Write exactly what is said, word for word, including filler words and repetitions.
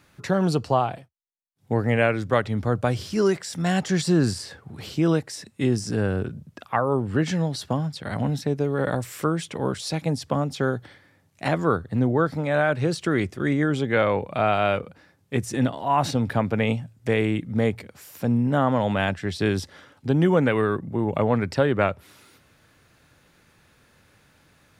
Terms apply. Working It Out is brought to you in part by Helix Mattresses. Helix is uh, our original sponsor. I want to say they were our first or second sponsor ever in the Working It Out history three years ago. Uh, it's an awesome company. They make phenomenal mattresses. The new one that we're, we, I wanted to tell you about,